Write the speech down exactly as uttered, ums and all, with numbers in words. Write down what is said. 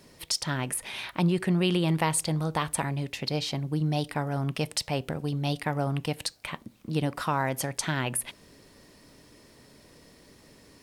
tags, and you can really invest in, well, that's our new tradition. We make our own gift paper. We make our own gift, you know, cards or tags.